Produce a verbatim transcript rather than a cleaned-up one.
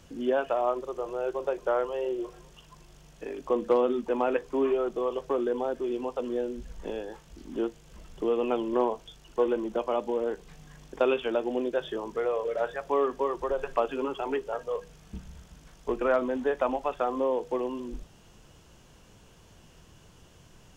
ya estaban tratando de contactarme y eh, con todo el tema del estudio, de todos los problemas que tuvimos también, eh, yo estuve con algunos problemitas para poder establecer la comunicación, pero gracias por, por, por el espacio que nos están brindando, porque realmente estamos pasando por un